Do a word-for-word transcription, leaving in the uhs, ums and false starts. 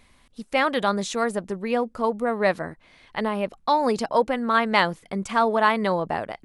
He found it on the shores of the Rio Cobra River, and I have only to open my mouth and tell what I know about it.